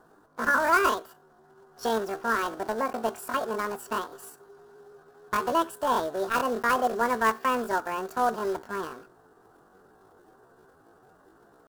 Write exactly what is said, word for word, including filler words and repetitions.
"All right," James replied with a look of excitement on his face. By the next day, we had invited one of our friends over and told him the plan.